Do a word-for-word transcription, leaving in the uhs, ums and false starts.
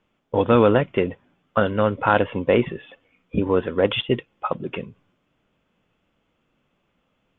Although elected on a non-partisan basis, he was a registered publican.